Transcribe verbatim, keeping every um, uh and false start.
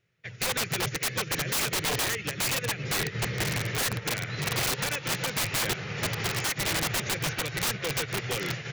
Acciones de los equipos de la Liga B B V A y la Liga de la Noche. Entra, prepara tu estrategia. Saca la noticia de los conocimientos de fútbol.